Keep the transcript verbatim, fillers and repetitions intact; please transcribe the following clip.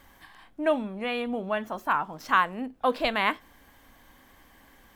หนุ่มในหมู่มวลสาวๆของฉันโอเคไหม